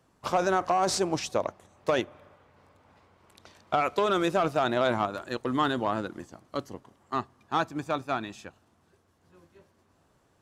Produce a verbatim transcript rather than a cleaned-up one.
أخذنا قاسم مشترك. طيب أعطونا مثال ثاني غير هذا. يقول ما نبغى هذا المثال اتركه. آه. هات مثال ثاني يا شيخ.